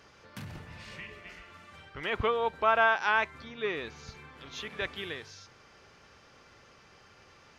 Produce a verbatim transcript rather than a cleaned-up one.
Primer juego para Aquiles, el chick de Aquiles.